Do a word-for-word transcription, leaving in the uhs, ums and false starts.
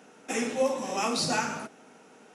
Ipo mawausa